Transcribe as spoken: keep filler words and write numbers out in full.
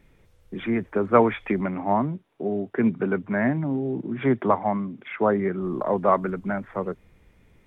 جيت تزوجتي من هون وكنت بلبنان وجيت لهون شوي الأوضاع بلبنان صارت